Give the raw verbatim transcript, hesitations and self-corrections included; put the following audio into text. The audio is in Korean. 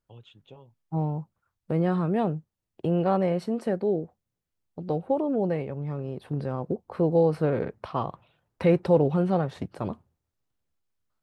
아, 진짜? 어, 왜냐하면 인간의 신체도 어떤 호르몬의 영향이 존재하고 그것을 다 데이터로 환산할 수 있잖아.